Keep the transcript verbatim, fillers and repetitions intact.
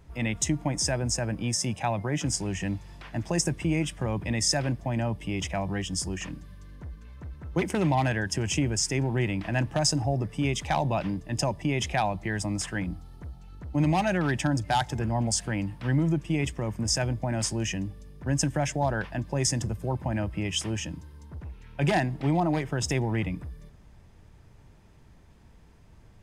in a two point seven seven E C calibration solution and place the pH probe in a seven point zero pH calibration solution. Wait for the monitor to achieve a stable reading and then press and hold the pH cal button until pH cal appears on the screen. When the monitor returns back to the normal screen, remove the pH probe from the seven point zero solution, rinse in fresh water, and place into the four point zero pH solution. Again, we want to wait for a stable reading.